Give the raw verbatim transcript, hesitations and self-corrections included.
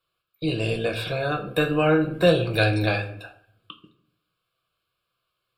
Il est le frère d'Edward Delgado.